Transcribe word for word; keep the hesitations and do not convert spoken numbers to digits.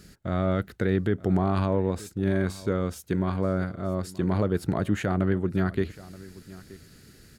který by pomáhal vlastně s, s těmahle, s těmahle věcmi, ať už já nevím, od nějakých